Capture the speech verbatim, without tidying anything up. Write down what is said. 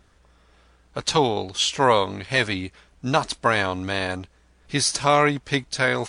A tall, strong, heavy, nut brown man, his tarry pigtail